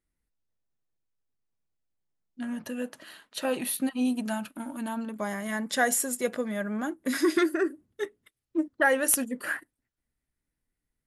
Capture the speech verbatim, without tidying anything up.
Evet, evet. Çay üstüne iyi gider. O önemli baya. Yani çaysız yapamıyorum ben. Çay ve sucuk.